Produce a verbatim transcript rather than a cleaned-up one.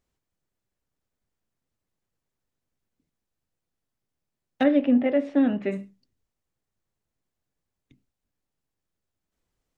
Oye, qué interesante.